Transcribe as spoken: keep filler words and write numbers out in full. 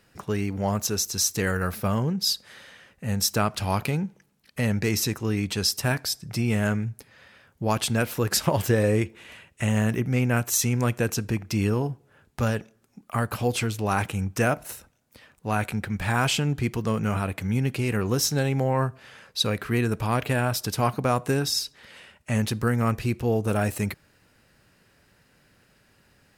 He wants us to stare at our phones and stop talking and basically just text, D M, watch Netflix all day. And it may not seem like that's a big deal, but our culture is lacking depth, lacking compassion. People don't know how to communicate or listen anymore. So I created the podcast to talk about this and to bring on people that I think